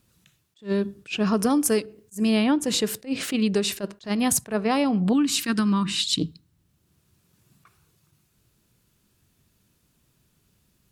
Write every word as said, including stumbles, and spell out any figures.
Czy przechodzące, zmieniające się w tej chwili doświadczenia sprawiają ból świadomości?